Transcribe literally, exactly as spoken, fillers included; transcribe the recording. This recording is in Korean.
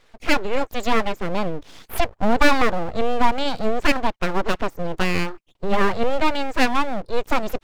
타 뉴욕주 지역에서는 십오 달러로 임금이 인상됐다고 밝혔습니다. 이어 임금 인상은 이천이십구